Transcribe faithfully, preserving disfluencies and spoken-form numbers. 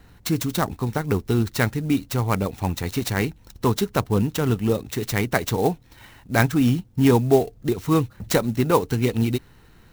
chưa chú trọng công tác đầu tư trang thiết bị cho hoạt động phòng cháy chữa cháy, tổ chức tập huấn cho lực lượng chữa cháy tại chỗ. Đáng chú ý, nhiều bộ, địa phương chậm tiến độ thực hiện nghị định